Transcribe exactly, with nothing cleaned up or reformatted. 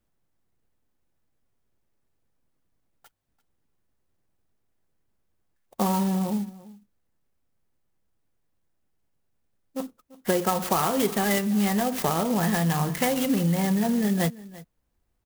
Ờ, vậy còn phở thì sao em? Nghe nói phở ngoài Hà Nội khác với miền Nam lắm nên là